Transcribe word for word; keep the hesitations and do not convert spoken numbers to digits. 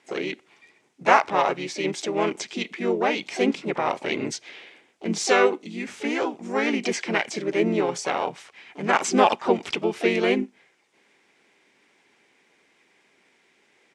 sleep, that part of you seems to want to keep you awake, thinking about things. And so you feel really disconnected within yourself, and that's not a comfortable feeling.